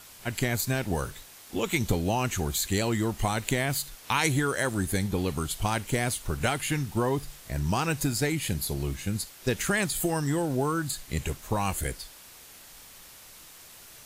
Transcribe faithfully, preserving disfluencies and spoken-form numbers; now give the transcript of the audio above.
Podcast Network. Looking to launch or scale your podcast? I Hear Everything delivers podcast production, growth, and monetization solutions that transform your words into profit.